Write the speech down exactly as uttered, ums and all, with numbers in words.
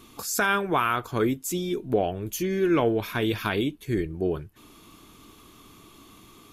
生話佢知皇珠路係喺屯門